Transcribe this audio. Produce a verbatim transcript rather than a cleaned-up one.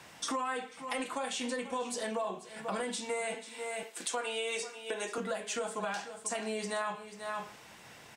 Subscribe, any questions, any problems, enroll. I'm an engineer for twenty years, been a good lecturer for about ten years now.